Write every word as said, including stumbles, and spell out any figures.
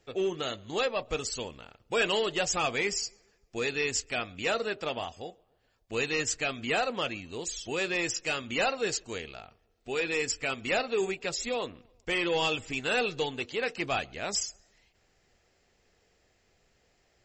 una nueva persona. Bueno, ya sabes, puedes cambiar de trabajo, puedes cambiar maridos, puedes cambiar de escuela, puedes cambiar de ubicación, pero al final, donde quiera que vayas,